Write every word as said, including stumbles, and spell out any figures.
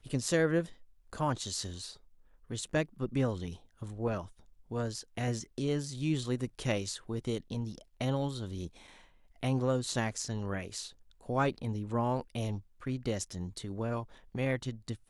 The conservative conscience's respectability of wealth was, as is usually the case with it in the annals of the Anglo-Saxon race, quite in the wrong and predestined to well-merited defeat.